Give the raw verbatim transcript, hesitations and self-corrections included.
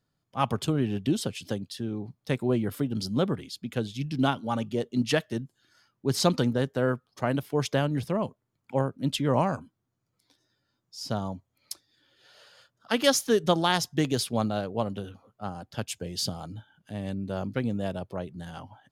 opportunity to do such a thing, to take away your freedoms and liberties, because you do not want to get injected with something that they're trying to force down your throat or into your arm. So I guess the, the last biggest one I wanted to uh, touch base on, and I'm bringing that up right now,